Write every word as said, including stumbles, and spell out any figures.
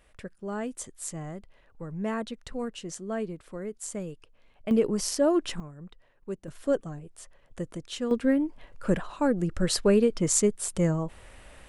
electric lights, it said, were magic torches lighted for its sake, and it was so charmed with the footlights that the children could hardly persuade it to sit still.